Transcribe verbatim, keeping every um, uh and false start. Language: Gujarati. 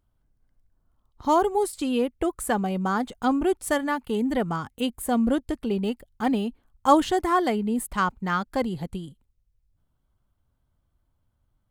હોરમુસજીએ ટૂંક સમયમાં જ અમૃતસરના કેન્દ્રમાં એક સમૃદ્ધ ક્લિનિક અને ઔષધાલયની સ્થાપના કરી હતી.